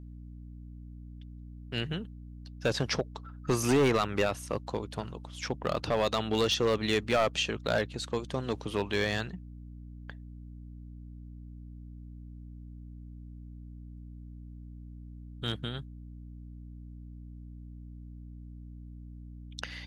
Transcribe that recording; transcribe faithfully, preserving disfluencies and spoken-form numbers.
Hı hı. Zaten çok hızlı yayılan bir hastalık covid on dokuz. Çok rahat havadan bulaşılabiliyor. Bir hapşırıkla herkes covid on dokuz oluyor yani. Hı hı.